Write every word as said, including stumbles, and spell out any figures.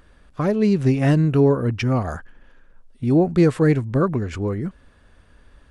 If I leave the end door ajar, you won't be afraid of burglars, will you?